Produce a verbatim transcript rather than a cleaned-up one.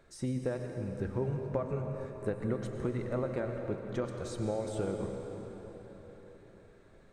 See that in the home button that looks pretty elegant with just a small circle.